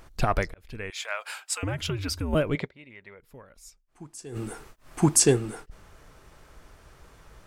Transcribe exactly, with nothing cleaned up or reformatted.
topic of today's show. So I'm actually just going to let Wikipedia do it for us. Putin. Putin.